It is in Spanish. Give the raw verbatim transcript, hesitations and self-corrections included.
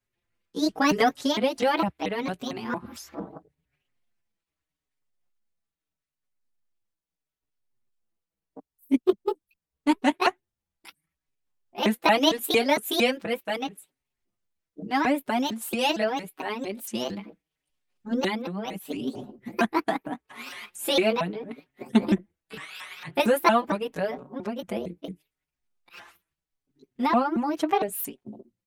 Y cuando quiere llora, pero no tiene ojos. Está en el cielo, siempre está en el cielo. No está en el cielo, está en el cielo. Una nube, sí. Sí, una nube. Eso está un poquito, un poquito difícil. No mucho, pero sí.